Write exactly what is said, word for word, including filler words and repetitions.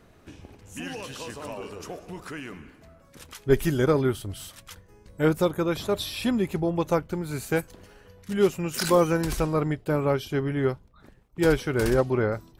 Bir kişi kaldı. Çok mu kıyım? Vekilleri alıyorsunuz. Evet arkadaşlar, şimdiki bomba taktiğimiz ise biliyorsunuz ki bazen insanlar midden rushlayabiliyor. Ya şuraya ya buraya.